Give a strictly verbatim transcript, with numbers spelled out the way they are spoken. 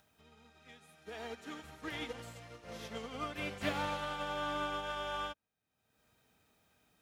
Is there to free us? Should he die?